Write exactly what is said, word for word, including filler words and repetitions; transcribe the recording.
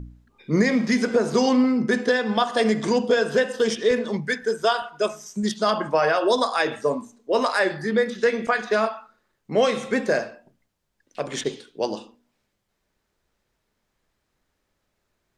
Nimm diese Person, bitte macht eine Gruppe, setzt euch in und bitte sagt, dass es nicht Nabil war, ja? Wallah, Eid sonst. Wallah, Eid. Die Menschen denken falsch, ja? Mois, bitte. Abgeschickt, Wallah.